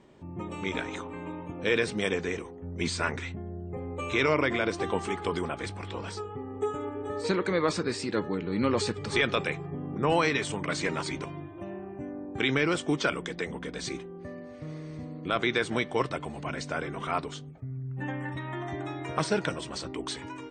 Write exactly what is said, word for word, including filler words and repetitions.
Mira, hijo, eres mi heredero, mi sangre. Quiero arreglar este conflicto de una vez por todas. Sé lo que me vas a decir, abuelo, y no lo acepto. Siéntate. No eres un recién nacido. Primero escucha lo que tengo que decir. La vida es muy corta como para estar enojados. Acércanos más a Tuxen.